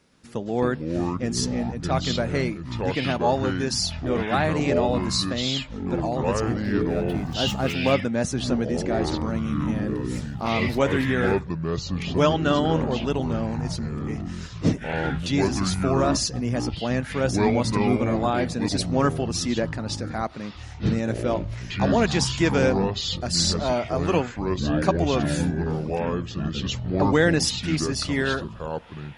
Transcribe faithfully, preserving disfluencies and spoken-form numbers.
the Lord, and, and, and talking about, hey, you can have all of this notoriety and all of this fame, but all of it's going to be about Jesus. I, I love the message some of these guys are bringing, and um, whether you're well known or little known, it's it, Jesus is for us, and He has a plan for us, and He wants to move in our lives, and it's just wonderful to see that kind of stuff happening in the N F L. I want to just give a a, a, a little a couple of awareness pieces here.